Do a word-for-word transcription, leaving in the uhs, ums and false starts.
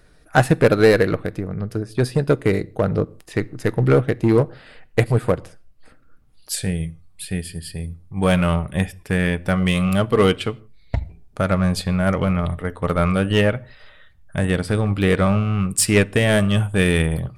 hace perder el objetivo, ¿no? Entonces yo siento que cuando se, se cumple el objetivo es muy fuerte. Sí, sí, sí, sí. Bueno, este también aprovecho para mencionar, bueno, recordando ayer, ayer se cumplieron siete años de,